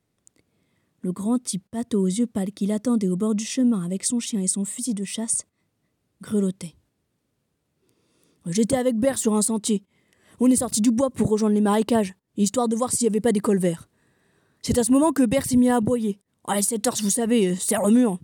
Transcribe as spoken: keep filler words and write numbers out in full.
Le grand type pâteau aux yeux pâles qui l'attendait au bord du chemin avec son chien et son fusil de chasse grelottait. J'étais avec Bert sur un sentier. On est sorti du bois pour rejoindre les marécages, histoire de voir s'il n'y avait pas des cols verts. C'est à ce moment que Bert s'est mis à aboyer. Ah, les sept heures, vous savez, c'est remuant.